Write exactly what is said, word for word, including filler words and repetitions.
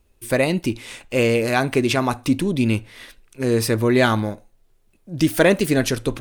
differenti e anche, diciamo, attitudini, eh, se vogliamo, differenti fino a un certo